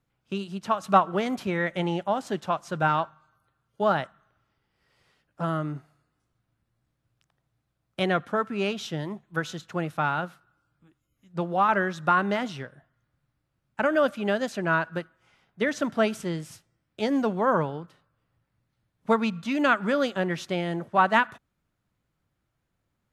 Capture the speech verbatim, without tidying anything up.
He, he talks about wind here, and he also talks about what? Um, an appropriation, verses twenty-five, the waters by measure. I don't know if you know this or not, but there's some places in the world where we do not really understand why that